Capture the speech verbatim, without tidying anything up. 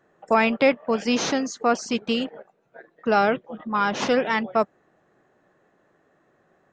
Appointed positions for city clerk, marshal and public